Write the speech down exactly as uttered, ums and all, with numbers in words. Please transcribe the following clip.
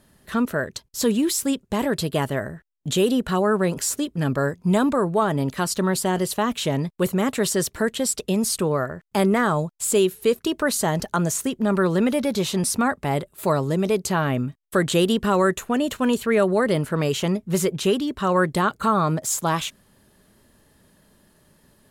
comfort, so you sleep better together. J D Power ranks Sleep Number number one in customer satisfaction with mattresses purchased in-store. And now, save fifty percent on the Sleep Number Limited Edition Smart Bed for a limited time. For J D Power twenty twenty-three award information, visit j d power dot com slash